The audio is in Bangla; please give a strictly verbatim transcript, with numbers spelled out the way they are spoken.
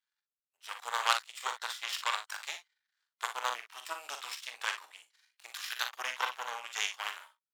যখন আমার কিছু একটা শেষ করার থাকে তখন আমি প্রচন্ড দুশ্চিন্তায় ভুগি, কিন্তু সেটা পরিকল্পনা অনুযায়ী হয় না।